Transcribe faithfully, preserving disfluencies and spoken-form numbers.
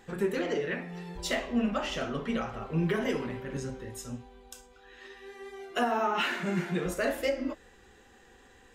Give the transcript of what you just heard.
potete vedere, c'è un vascello pirata, un galeone per l'esattezza. Uh, devo stare fermo.